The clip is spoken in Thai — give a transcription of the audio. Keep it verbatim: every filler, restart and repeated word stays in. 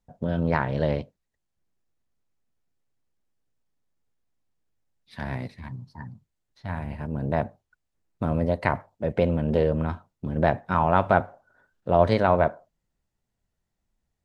เมืองใหญ่เลยใช่ใช่ใช่ใช่ครับเหมือนแบบเหมือนมันจะกลับไปเป็นเหมือนเดิมเนาะเหมือนแบบเอาแล้วแบบเราที่เราแบบ